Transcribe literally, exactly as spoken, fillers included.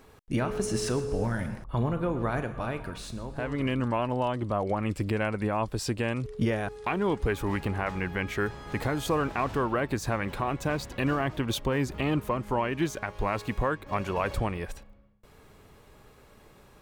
The office is so boring. I want to go ride a bike or snowboard. Having an inner monologue about wanting to get out of the office again? Yeah. I know a place where we can have an adventure. The Kaiserslautern Outdoor Rec is having contests, interactive displays, and fun for all ages at Pulaski Park on July twentieth.